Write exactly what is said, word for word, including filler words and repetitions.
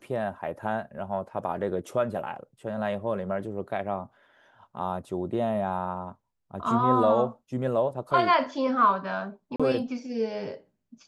片海滩，然后他把这个圈起来了，圈起来以后里面就是盖上啊酒店呀啊居民哦，楼，居民楼它可哦，以。那挺好的，因为对就是